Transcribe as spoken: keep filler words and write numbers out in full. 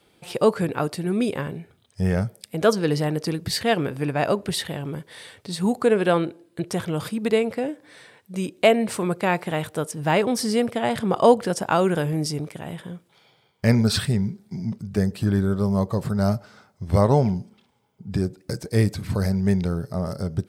ook hun autonomie aan. Ja. En dat willen zij natuurlijk beschermen, willen wij ook beschermen. Dus hoe kunnen we dan een technologie bedenken die en voor elkaar krijgt dat wij onze zin krijgen, maar ook dat de ouderen hun zin krijgen? En misschien denken jullie er dan ook over na waarom dit, het eten voor hen minder uh,